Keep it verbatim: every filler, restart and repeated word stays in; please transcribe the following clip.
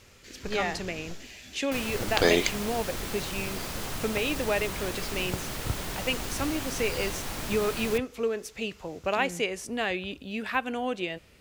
it's become yeah. to mean. Surely you, that Big. makes you more of it, because you, for me, the word influencer just means, I think some people see it as you you influence people, but mm. I see it as, no, you, you have an audience.